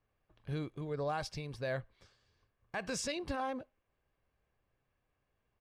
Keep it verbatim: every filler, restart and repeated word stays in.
who, who were the last teams there. At the same time,